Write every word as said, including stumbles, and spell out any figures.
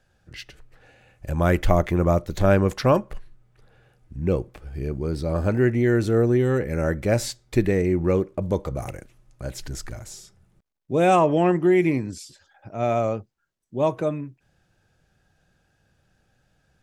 Am I talking about the time of Trump? Nope. It was a hundred years earlier, and our guest today wrote a book about it. Let's discuss. Well, warm greetings. Uh, welcome